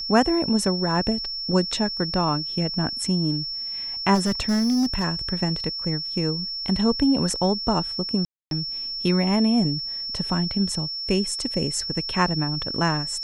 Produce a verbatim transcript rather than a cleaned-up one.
Whether it was a rabbit, woodchuck, or dog he had not seen, as a turn in the path prevented a clear view, and hoping it was Old Buff looking for him, he ran in, to find himself face to face with a catamount at last.